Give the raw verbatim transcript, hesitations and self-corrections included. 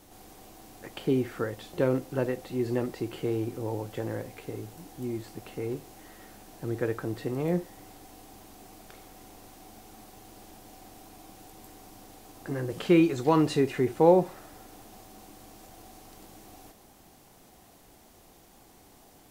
a key for it. Don't let it use an empty key or generate a key. Use the key. And we go to continue. And then the key is one two three four.